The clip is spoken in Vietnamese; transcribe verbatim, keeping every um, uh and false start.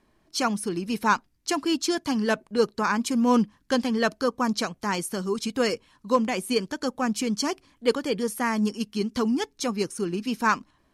trong xử lý vi phạm. Trong khi chưa thành lập được tòa án chuyên môn, cần thành lập cơ quan trọng tài sở hữu trí tuệ, gồm đại diện các cơ quan chuyên trách để có thể đưa ra những ý kiến thống nhất trong việc xử lý vi phạm,